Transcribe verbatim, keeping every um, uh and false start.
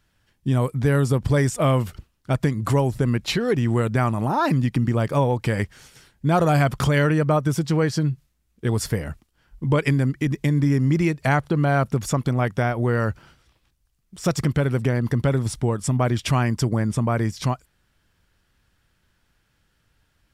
you know, there's a place of, I think, growth and maturity where down the line you can be like, oh, okay, now that I have clarity about this situation, it was fair. But in the in, in the immediate aftermath of something like that, where such a competitive game, competitive sport, somebody's trying to win, somebody's trying.